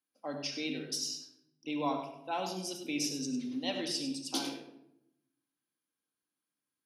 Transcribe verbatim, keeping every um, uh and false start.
are traders. They walk thousands of paces and never seem to tire.